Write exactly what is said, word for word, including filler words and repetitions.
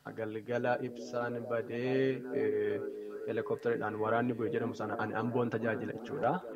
galgala ibsaan badee helikopteriidhaan waraanni bu'ee jedhamu sana ani amboon tajaajila jechuudha.